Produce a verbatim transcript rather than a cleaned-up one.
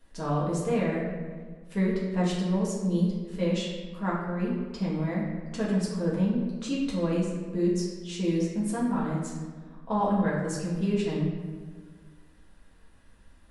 Doll is there. Fruit, vegetables, meat, fish, crockery, tinware, children's clothing, cheap toys, boots, shoes, and sunbonnets, all in reckless confusion.